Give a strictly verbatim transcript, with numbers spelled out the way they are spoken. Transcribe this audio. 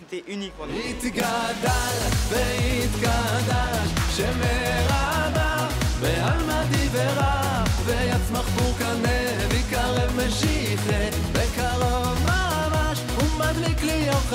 C'était unique pour nous.